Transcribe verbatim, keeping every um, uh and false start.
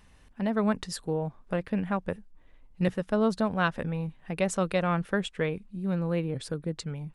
I never went to school, but I couldn't help it. And if the fellows don't laugh at me, I guess I'll get on first rate. You and the lady are so good to me.